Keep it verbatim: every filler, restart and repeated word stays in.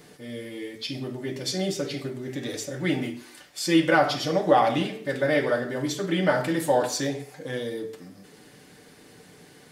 eh, cinque buchetti a sinistra, cinque buchetti a destra. Quindi se i bracci sono uguali, per la regola che abbiamo visto prima, anche le forze eh,